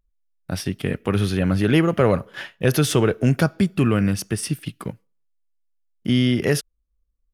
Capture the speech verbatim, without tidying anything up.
Así que por eso se llama así el libro. Pero bueno, esto es sobre un capítulo en específico. Y es